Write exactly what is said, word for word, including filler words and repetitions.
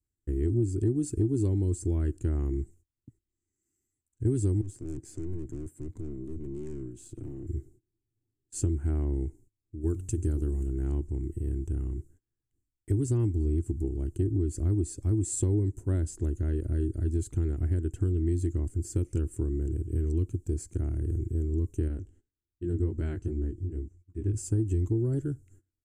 It was, it was, it was almost like, um, it was almost like Simon and Garfunkel and Lumineers um, somehow worked together on an album, and um, it was unbelievable. Like it was, I was, I was so impressed. Like I, I, I just kind of, I had to turn the music off and sit there for a minute and look at this guy and, and look at, you know, go back and make, you know, did it say Jingle Rider?